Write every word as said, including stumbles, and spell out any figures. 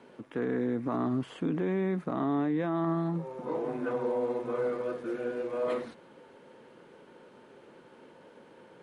Vasudevaya. Om Namo Bhagavate Vasudevaya.